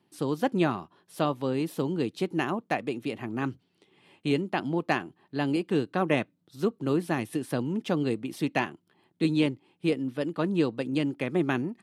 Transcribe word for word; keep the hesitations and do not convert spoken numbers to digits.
số rất nhỏ so với số người chết não tại bệnh viện hàng năm. Hiến tặng mô tạng là nghĩa cử cao đẹp giúp nối dài sự sống cho người bị suy tạng. Tuy nhiên, hiện vẫn có nhiều bệnh nhân kém may mắn